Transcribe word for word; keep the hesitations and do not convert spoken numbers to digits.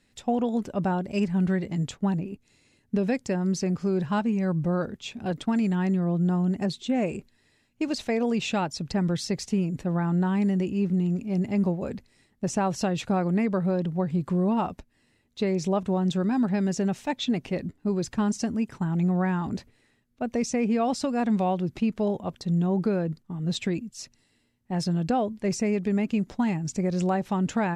totaled about eight hundred twenty. The victims include Javier Birch, a twenty-nine-year-old known as Jay. He was fatally shot September sixteenth around nine in the evening in Englewood, the South Side Chicago neighborhood where he grew up. Jay's loved ones remember him as an affectionate kid who was constantly clowning around. But they say he also got involved with people up to no good on the streets. As an adult, they say he had been making plans to get his life on track